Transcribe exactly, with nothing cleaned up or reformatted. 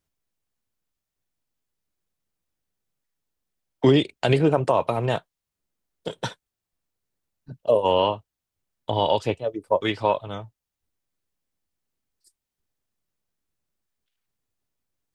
อุ๊ยอันนี้คือคำตอบป่ะครับเนี่ยอ๋ออ๋อโอเคแค่วิเคราะห์วิเคราะห์เนอะ